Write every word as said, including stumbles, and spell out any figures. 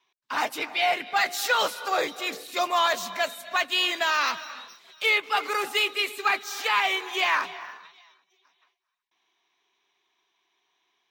А теперь почувствуйте всю мощь господина и погрузитесь в отчаяние!